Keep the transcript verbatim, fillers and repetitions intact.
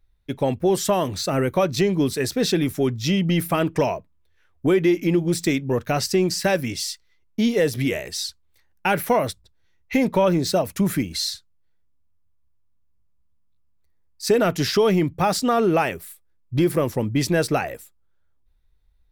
He compose songs and record jingles, especially for G B Fan Club, wey dey Enugu State Broadcasting Service, E S B S. At first, he called himself Two-Face, saying to show him personal life different from business life.